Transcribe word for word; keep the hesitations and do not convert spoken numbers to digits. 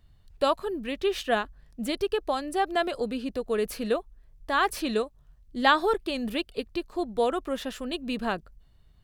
তখন ব্রিটিশরা যেটিকে পঞ্জাব নামে অভিহিত করেছিল, তা ছিল লাহোর কেন্দ্রিক একটি খুব বড় প্রশাসনিক বিভাগ।